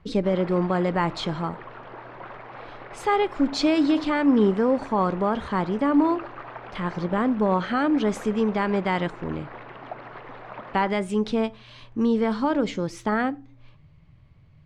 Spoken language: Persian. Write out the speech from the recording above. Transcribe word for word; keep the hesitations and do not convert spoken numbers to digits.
که بره دنبال بچه ها. سر کوچه یکم میوه و خاربار خریدم و تقریباً با هم رسیدیم دم در خونه. بعد از اینکه میوه ها رو شستم